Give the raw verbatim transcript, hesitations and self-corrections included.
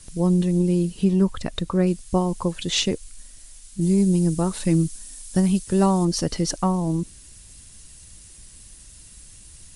Wonderingly, he looked at the great bulk of the ship looming above him. Then he glanced at his arm.